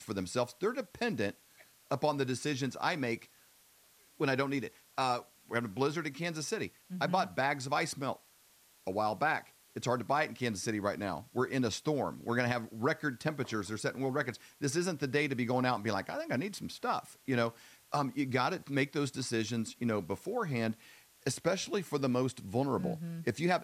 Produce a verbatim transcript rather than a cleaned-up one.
for themselves. They're dependent upon the decisions I make when I don't need it. Uh, we're having a blizzard in Kansas City. Mm-hmm. I bought bags of ice melt a while back. It's hard to buy it in Kansas City right now. We're in a storm. We're going to have record temperatures. They're setting world records. This isn't the day to be going out and be like, I think I need some stuff. You know, um, you got to make those decisions, you know, beforehand, especially for the most vulnerable. Mm-hmm. If you have